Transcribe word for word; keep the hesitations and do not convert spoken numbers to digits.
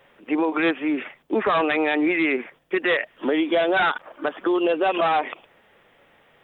ဒီမိုကရေစီဥဆောင်နိုင်ငံကြီးတွေဖြစ်တဲ့အမေရိကန်ကမက်ဆီကိုနယ်စပ်မှာ